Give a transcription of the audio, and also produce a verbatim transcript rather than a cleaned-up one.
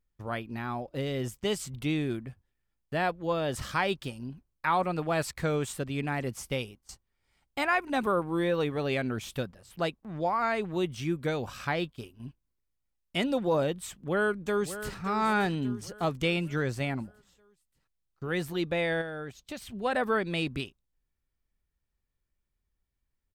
right now is this dude that was hiking out on the west coast of the United States. And I've never really, really understood this. Like, why would you go hiking in the woods where there's where tons there's, of dangerous animals? Grizzly bears, just whatever it may be.